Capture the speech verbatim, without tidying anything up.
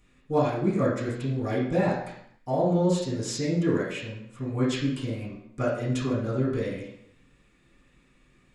Why, we are drifting right back, almost in the same direction from which we came, but into another bay.